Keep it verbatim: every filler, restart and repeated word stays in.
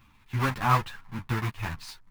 He went out with dirty cats.